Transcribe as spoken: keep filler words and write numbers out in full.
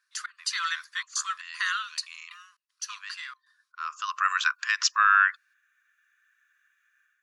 twenty Olympics were held in Tokyo. Uh, Philip Rivers at Pittsburgh.